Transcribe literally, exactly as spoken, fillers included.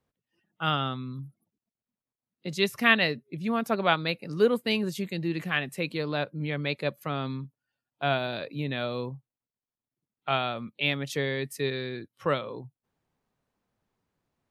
Um, it just kind of, if you want to talk about making little things that you can do to kind of take your le- your makeup from, uh, you know, um, amateur to pro.